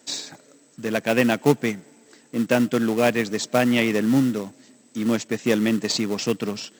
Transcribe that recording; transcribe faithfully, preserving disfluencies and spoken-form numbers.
de la cadena COPE en tantos lugares de España y del mundo, y muy especialmente si vosotros